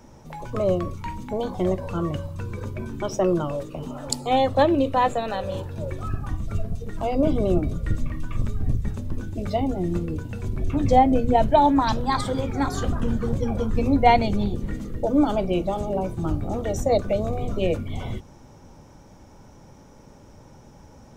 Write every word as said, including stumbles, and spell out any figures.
Me, me can come. What's some now? Eh, come me pass on a me. I mean, you join me. Johnny, you brown mammy, actually, not so give me that any. Oh, mammy, they don't like man. I'm just saying, penny there.